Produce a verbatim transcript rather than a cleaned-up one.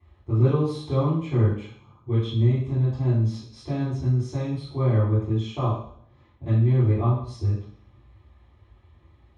The little stone church which Nathan attends stands in the same square with his shop, and nearly opposite.